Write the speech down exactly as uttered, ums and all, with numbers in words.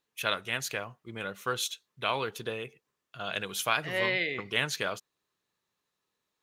Shout out Ganskow. We made our first dollar today, uh, and it was five of hey. them from Ganskow.